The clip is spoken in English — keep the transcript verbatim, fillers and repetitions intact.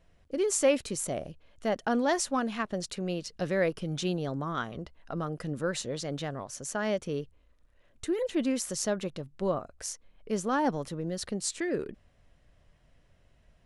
It is safe to say that unless one happens to meet a very congenial mind among conversers and general society, to introduce the subject of books is liable to be misconstrued.